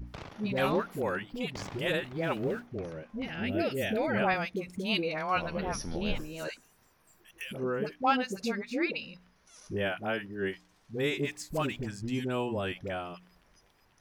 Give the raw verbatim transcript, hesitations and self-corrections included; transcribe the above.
You gotta know? work for it. You can't just get it. You gotta work for it. Yeah, I go to the store to buy my kids candy. I wanted them to have candy. Like, right. The fun is the trick or treating. Yeah, I agree. They, it's funny because do you know, like, uh,